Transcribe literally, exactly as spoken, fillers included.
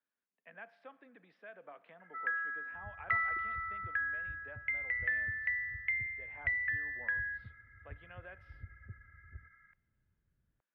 And that's something to be said about Cannibal Corpse, because how I don't I can't think of many death metal bands that have earworms. Like, you know, that's